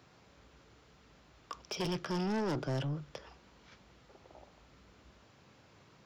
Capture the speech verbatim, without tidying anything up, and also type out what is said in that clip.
телеканал огород.